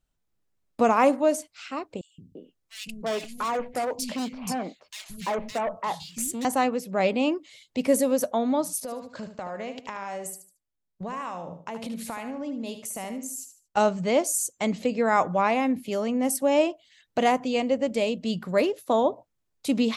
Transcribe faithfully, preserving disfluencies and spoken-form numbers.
but I was happy. Like, I felt content. I felt at peace as I was writing, because it was almost so cathartic as, wow, I can finally make sense of this and figure out why I'm feeling this way. But at the end of the day, be grateful to be